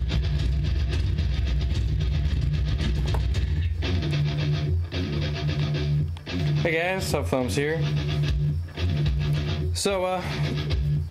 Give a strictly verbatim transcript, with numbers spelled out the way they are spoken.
Hey guys, Subthumbs here. So, uh,